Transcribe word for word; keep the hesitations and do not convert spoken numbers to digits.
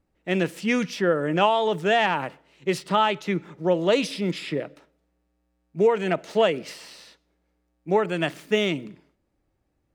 and the future and all of that is tied to relationship more than a place, more than a thing.